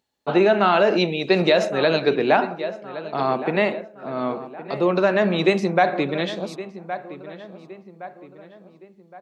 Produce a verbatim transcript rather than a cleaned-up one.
അധികം നാള് ഈ മീഥേൻ ഗ്യാസ് നിലനിൽക്കത്തില്ല. പിന്നെ അതുകൊണ്ട് തന്നെ മീഥേൻസ് ഇമ്പാക്ട് ഡിമിനിഷസ്.